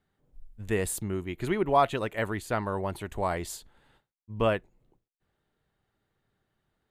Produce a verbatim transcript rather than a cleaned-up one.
this movie, because we would watch it like every summer once or twice, but